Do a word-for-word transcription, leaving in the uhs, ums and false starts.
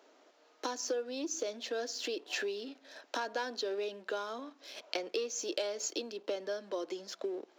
Pasir Ris Central Street three, Padang Jeringau, and A C S Independent Boarding School.